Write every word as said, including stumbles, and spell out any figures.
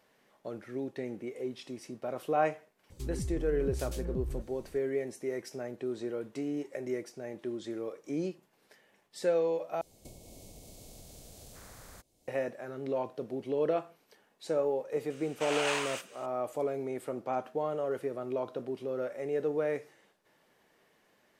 on routing the H T C Butterfly. This tutorial is applicable for both variants, the X nine twenty D and the X nine twenty E. So uh, ahead and unlock the bootloader. So if you've been following uh, following me from part one, or if you have unlocked the bootloader any other way,